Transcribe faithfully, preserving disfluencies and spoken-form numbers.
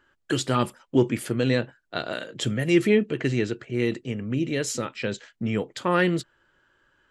Gustav will be familiar uh, to many of you because he has appeared in media such as New York Times,